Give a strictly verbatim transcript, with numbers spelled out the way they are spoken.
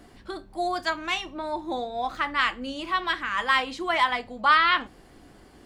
คือกูจะไม่โมโหขนาดนี้ถ้ามหาลัยช่วยอะไรกูบ้าง